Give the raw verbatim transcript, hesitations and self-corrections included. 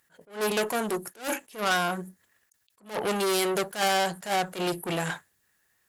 un hilo conductor que va como uniendo cada, cada película.